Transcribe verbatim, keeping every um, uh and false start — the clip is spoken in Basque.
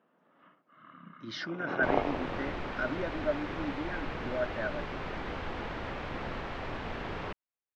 Isuna jarriko dute abiadura handiko hirian joateagatik.